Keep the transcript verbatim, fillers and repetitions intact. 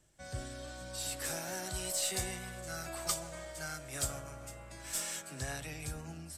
시간이 지나고 나면 나를 용서